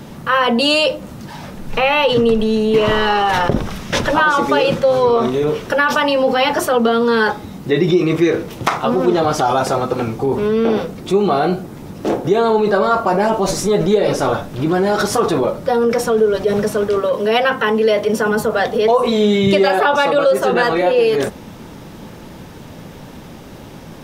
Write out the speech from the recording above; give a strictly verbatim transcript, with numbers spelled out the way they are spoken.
Adi, eh ini dia. Kenapa sih, itu? Kenapa nih mukanya kesel banget? Jadi gini Fir, aku hmm. punya masalah sama temenku. Hmm. Cuman dia nggak mau minta maaf, padahal posisinya dia yang salah. Gimana kesel coba? Jangan kesel dulu, jangan kesel dulu. Nggak enak kan diliatin sama Sobat Hits. Oh iya. Kita sapa dulu Sobat Hits.